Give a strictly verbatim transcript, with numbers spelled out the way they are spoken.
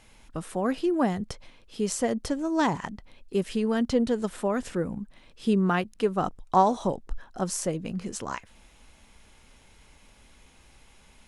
Before he went, he said to the lad if he went into the fourth room, he might give up all hope of saving his life.